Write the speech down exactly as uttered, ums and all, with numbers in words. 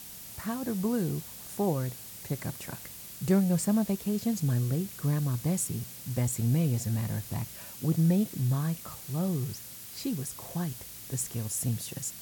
powder blue Ford pickup truck. During those summer vacations, my late Grandma Bessie, Bessie May as a matter of fact, would make my clothes. She was quite the skilled seamstress.